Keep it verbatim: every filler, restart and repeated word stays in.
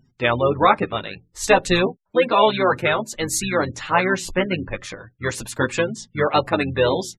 Download Rocket Money. Step two. Link all your accounts and see your entire spending picture. Your subscriptions, your upcoming bills,